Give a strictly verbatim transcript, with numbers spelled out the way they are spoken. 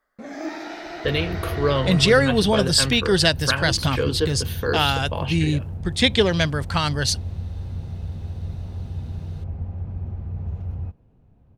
The name Crone and Jerry was, was one of the, the speakers at this Franz press conference because the, uh, the particular member of Congress